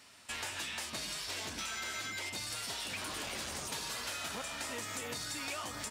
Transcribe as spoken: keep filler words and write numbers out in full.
This is the ultimate.